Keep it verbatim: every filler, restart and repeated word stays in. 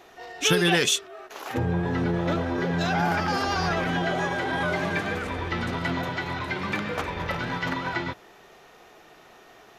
Шевелись!